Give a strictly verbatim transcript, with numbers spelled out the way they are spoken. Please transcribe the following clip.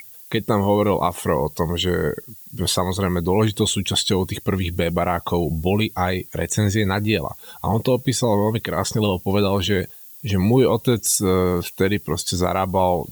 Keď tam hovoril Afro o tom, že samozrejme dôležitou súčasťou tých prvých B-barákov boli aj recenzie na diela. A on to opísal veľmi krásne, lebo povedal, že, že môj otec vtedy proste zarábal